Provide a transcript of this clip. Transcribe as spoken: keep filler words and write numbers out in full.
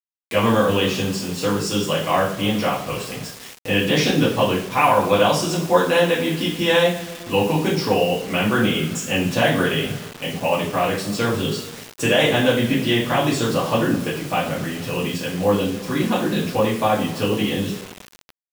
government relations and services like R F P and job postings. In addition to public power, what else is important to N W T P A? Local control, member needs, integrity, and quality products and services. Today, N W T P A proudly serves one hundred fifty-five member utilities and more than three hundred twenty-five utility industry